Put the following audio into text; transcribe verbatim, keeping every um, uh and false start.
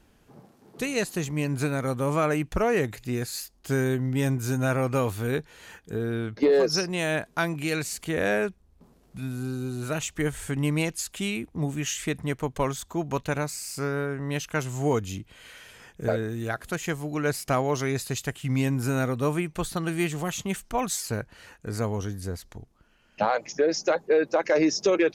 Ty jesteś międzynarodowy, ale i projekt jest międzynarodowy. Pochodzenie angielskie, zaśpiew niemiecki, mówisz świetnie po polsku, bo teraz mieszkasz w Łodzi. Tak. Jak to się w ogóle stało, że jesteś taki międzynarodowy i postanowiłeś właśnie w Polsce założyć zespół? Tak, to jest tak, taka historia